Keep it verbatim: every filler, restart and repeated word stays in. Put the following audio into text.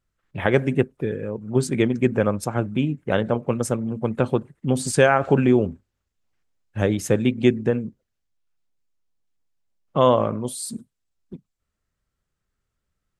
الحاجات دي كانت جزء جميل جدا انصحك بيه. يعني انت ممكن مثلا ممكن تاخد نص ساعة كل يوم، هيسليك جدا. اه نص.